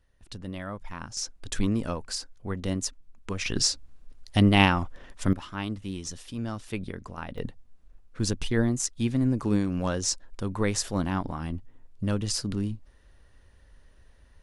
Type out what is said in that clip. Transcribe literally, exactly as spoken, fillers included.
to the narrow pass between the oaks were dense bushes, and now, from behind these, a female figure glided, whose appearance, even in the gloom, was, though graceful in outline, noticeably